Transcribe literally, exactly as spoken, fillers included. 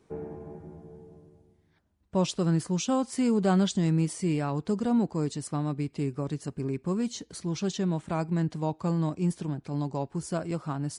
Poštovani slušaoci, u današnjoj emisiji Autogram, u kojoj će s vama biti Gorica Pilipović, slušat ćemo fragment vokalno-instrumentalnog opusa Johannes